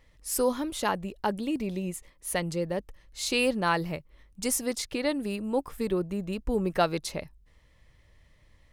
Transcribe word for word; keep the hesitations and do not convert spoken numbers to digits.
ਸੋਹਮ ਸ਼ਾਹ ਦੀ ਅਗਲੀ ਰਿਲੀਜ਼ ਸੰਜੇ ਦੱਤ, ਸ਼ੇਰ ਨਾਲ ਹੈ, ਜਿਸ ਵਿੱਚ ਕੀਰਨ ਵੀ ਮੁੱਖ ਵਿਰੋਧੀ ਦੀ ਭੂਮਿਕਾ ਵਿੱਚ ਹੈ।